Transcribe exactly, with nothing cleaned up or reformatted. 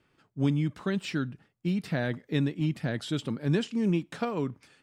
when you print your e-tag in the e-tag system. And this unique code